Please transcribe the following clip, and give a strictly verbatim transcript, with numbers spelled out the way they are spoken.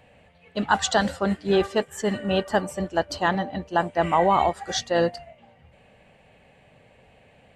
Im Abstand von je vierzehn Metern sind Laternen entlang der Mauer aufgestellt.